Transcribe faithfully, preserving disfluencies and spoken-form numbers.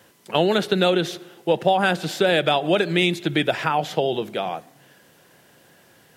I want us to notice what Paul has to say about what it means to be the household of God.